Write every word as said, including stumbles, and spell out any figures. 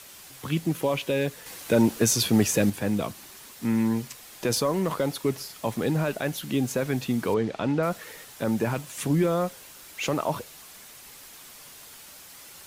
Briten vorstelle, dann ist es für mich Sam Fender. Der Song, noch ganz kurz auf den Inhalt einzugehen, seventeen Going Under, ähm, der hat früher schon auch